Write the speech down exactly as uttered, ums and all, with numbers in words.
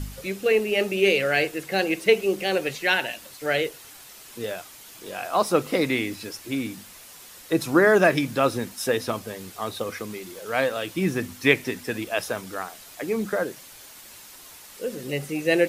you play in the N B A, right? It's kind of, you're taking kind of a shot at us, right? Yeah, yeah. Also, K D is just he. It's rare that he doesn't say something on social media, right? Like he's addicted to the S M grind. I give him credit. Listen, it's, he's entertaining.